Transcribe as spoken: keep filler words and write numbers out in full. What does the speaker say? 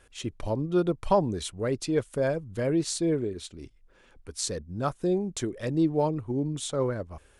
She pondered upon this weighty affair very seriously, but said nothing to any one whomsoever.